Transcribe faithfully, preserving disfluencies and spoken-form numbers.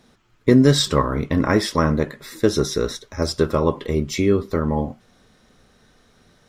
In this story, an Icelandic physicist has developed a geothermal